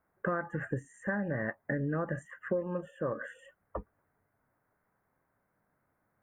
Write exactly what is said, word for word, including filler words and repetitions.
part of the Sana and not a formal source.